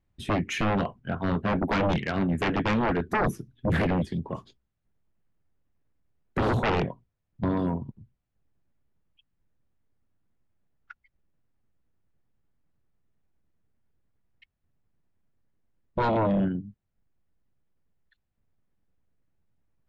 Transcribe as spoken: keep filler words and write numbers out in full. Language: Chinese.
去吃了，然后他也不管你，然后你在这边饿着肚子，就那种情况都会有。哦，嗯